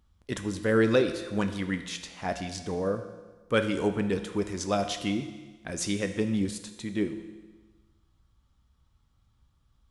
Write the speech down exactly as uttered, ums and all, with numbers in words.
It was very late when he reached Hattie's door, but he opened it with his latchkey, as he had been used to do.